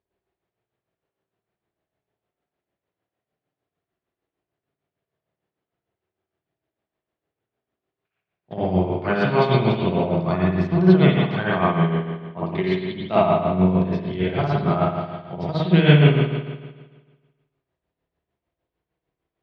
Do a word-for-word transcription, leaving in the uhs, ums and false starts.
어 말씀하시는 것처럼 만약에 상대적인 박탈감을 어 느낄 수 있다라는 거에 대해서 이해를 하지만 어 사실은